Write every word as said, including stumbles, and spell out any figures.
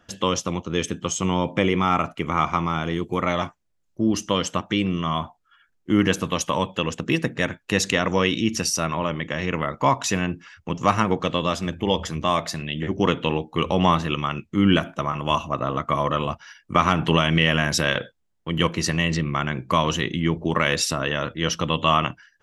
neljätoista, mutta tietysti tuossa nuo pelimäärätkin vähän hämää, eli Jukureilla kuusitoista pinnaa yksitoista ottelusta. Pistekeskiarvo ei itsessään ole mikään hirveän kaksinen, mutta vähän kun katsotaan sinne tuloksen taakse, niin Jukurit on ollut kyllä oman silmään yllättävän vahva tällä kaudella. Vähän tulee mieleen se Jokisen ensimmäinen kausi Jukureissa, ja jos katsotaan